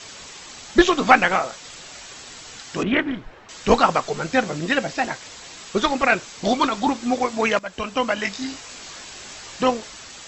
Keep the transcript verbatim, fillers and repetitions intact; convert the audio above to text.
biso to vanda kaka to yebi to ka ba commentaire ba mindele ba sala vous comprenez vous mona groupe moko boya ba tonton ba leki donc